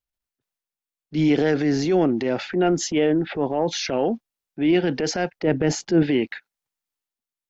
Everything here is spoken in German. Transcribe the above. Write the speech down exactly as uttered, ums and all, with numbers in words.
Die Revision der Finanziellen Vorausschau wäre deshalb der beste Weg.